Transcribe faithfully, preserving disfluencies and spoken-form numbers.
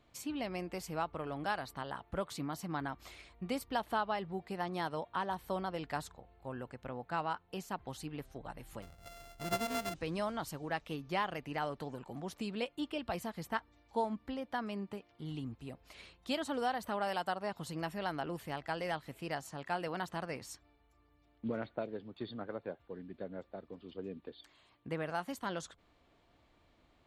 Posiblemente se va a prolongar hasta la próxima semana, desplazaba el buque dañado a la zona del casco, con lo que provocaba esa posible fuga de fuel. Peñón asegura que ya ha retirado todo el combustible y que el paisaje está completamente limpio. Quiero saludar a esta hora de la tarde a José Ignacio Landaluce, alcalde de Algeciras. Alcalde, buenas tardes. Buenas tardes, muchísimas gracias por invitarme a estar con sus oyentes. ¿De verdad están los